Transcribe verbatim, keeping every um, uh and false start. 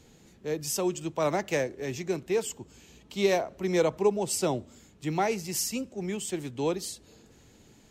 é, de Saúde do Paraná, que é, é gigantesco, que é, primeiro, a promoção de mais de cinco mil servidores,